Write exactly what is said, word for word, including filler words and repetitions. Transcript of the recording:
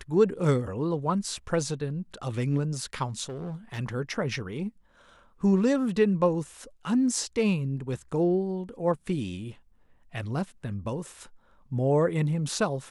good Earl, once president of England's council and her treasury, who lived in both unstained with gold or fee, and left them both more in himself